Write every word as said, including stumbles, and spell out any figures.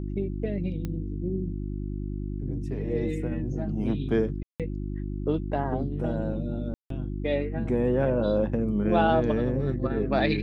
थी कहीं तुझे ज़मीं पे उतार गया गया है मेरे भाई।